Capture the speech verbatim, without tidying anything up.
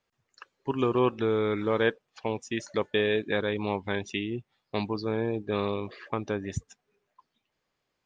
Pour le rôle de Lorette, Francis Lopez et Raymond Vincy ont besoin d'un fantaisiste.